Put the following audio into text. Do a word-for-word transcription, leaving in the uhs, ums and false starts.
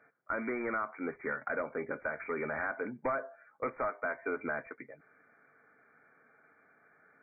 I'm being an optimist here. I don't think that's actually going to happen, but let's talk back to this matchup again.